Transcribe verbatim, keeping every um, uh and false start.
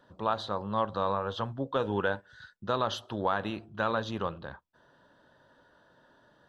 Plaça al nord de la desembocadura de l'estuari de la Gironda.